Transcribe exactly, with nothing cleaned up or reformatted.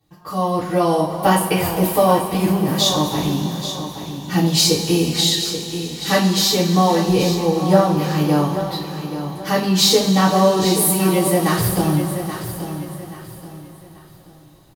کار را از اختفا بیرونش آوریم. همیشه عشق، همیشه مایه مویان حیات، همیشه نوار زیر زنخدان.